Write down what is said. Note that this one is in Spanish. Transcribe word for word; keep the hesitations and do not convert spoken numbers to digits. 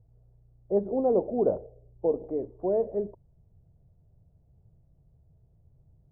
Es una locura, porque fue el